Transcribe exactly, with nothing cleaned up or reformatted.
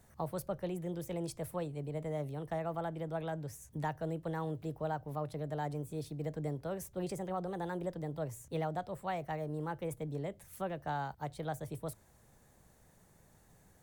Au fost păcăliți dându-se-le niște foi de bilete de avion care erau valabile doar la dus. Dacă nu-i puneau un plicul ăla cu voucherul de la agenție și biletul de întors, turiștii se întrebau, dom'le, dar n-am biletul de întors. Ei le-au dat o foaie care mima că este bilet, fără ca acela să fi fost